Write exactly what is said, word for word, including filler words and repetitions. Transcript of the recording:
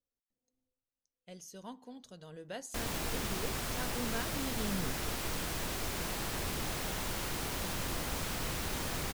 Elle se rencontre dans le bassin du río Tarumã-Mirim.